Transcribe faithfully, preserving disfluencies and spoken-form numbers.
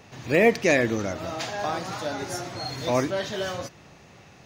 Rate क्या है डोडा का? पाँच सौ चालीस और